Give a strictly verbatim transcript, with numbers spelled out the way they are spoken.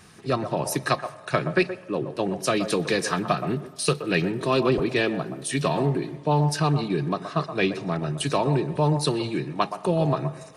任何涉及強迫勞動製造嘅產品。率領該委員會嘅民主黨聯邦參議員麥克利同埋民主黨聯邦眾議員麥哥文